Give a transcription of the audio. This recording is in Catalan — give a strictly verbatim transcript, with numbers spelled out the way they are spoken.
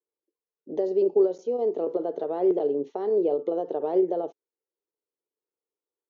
Desvinculació entre el pla de treball de l'infant i el pla de treball de la família.